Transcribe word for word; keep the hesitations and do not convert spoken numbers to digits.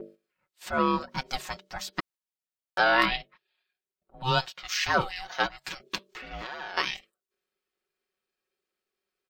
from a different perspective. I want to show you how you can deploy